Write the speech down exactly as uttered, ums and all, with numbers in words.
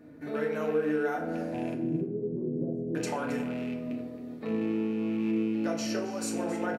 Right now where you're at, your target. God, show us where we might